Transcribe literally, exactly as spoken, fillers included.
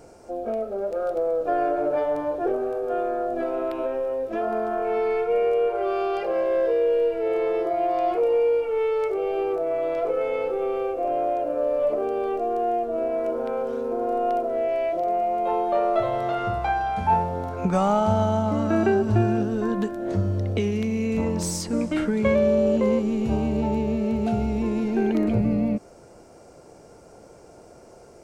God is supreme.